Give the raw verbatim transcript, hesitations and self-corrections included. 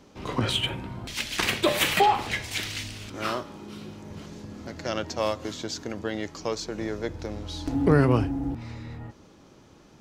Question. The fuck? No. That kind of talk is just gonna bring you closer to your victims. Where am I?